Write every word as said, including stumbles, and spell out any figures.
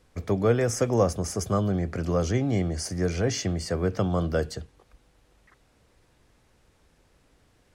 Португалия согласна с основными предложениями, содержащимися в этом мандате.